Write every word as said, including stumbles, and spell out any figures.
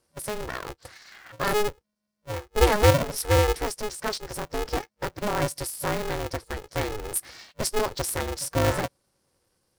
female. Um, yeah, really, it's a really interesting discussion because I think it applies to so many different things. It's not just same to schools.